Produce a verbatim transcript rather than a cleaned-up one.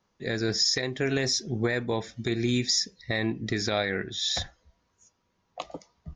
as a centerless web of beliefs and desires.